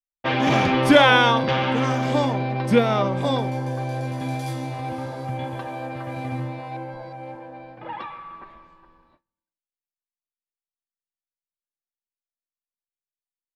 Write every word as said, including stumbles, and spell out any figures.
Down, down, down, home.